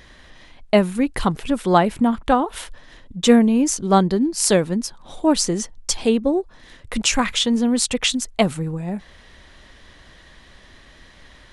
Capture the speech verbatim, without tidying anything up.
Every comfort of life knocked off? Journeys, London, servants, horses, table, contractions and restrictions everywhere.